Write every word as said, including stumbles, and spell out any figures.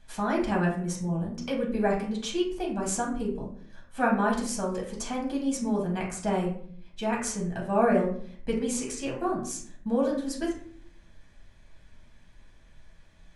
Find, however, Miss Morland, it would be reckoned a cheap thing by some people, for I might have sold it for ten guineas more the next day. Jackson of Oriel bid me sixty at once. Morland was with